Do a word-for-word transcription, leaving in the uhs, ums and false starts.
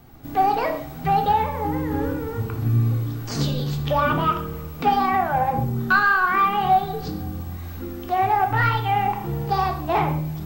She's got a pair of eyes that are brighter than the